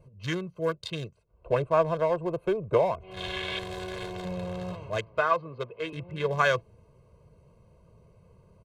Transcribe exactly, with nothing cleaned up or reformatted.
June fourteenth, twenty-five hundred dollars worth of food gone. Like thousands of A E P Ohio